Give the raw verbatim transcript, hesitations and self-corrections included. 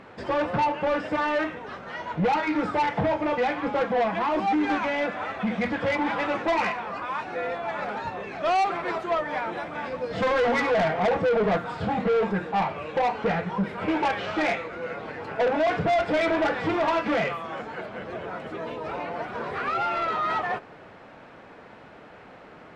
First come, first serve. Y'all need to start coping up. Y'all need to start doing house views again. You get the tables in the front. Go, Victoria. Sorry, where you at? I would say it was like two bills and up. Fuck that. This is too much shit. Awards per table are two hundred.